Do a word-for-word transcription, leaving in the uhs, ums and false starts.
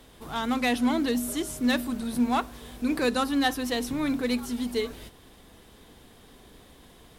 Un engagement de six, neuf ou douze mois, donc dans une association ou une collectivité.